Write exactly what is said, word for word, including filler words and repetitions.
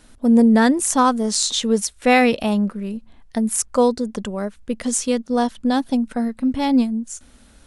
When the nun saw this, she was very angry and scolded the dwarf because he had left nothing for her companions.